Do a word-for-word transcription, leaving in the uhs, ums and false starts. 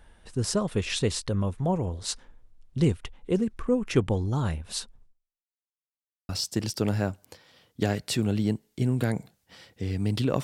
the selfish system of morals, lived irreproachable lives. Stillestående her. Jeg tuner lige ind endnu en gang med en lille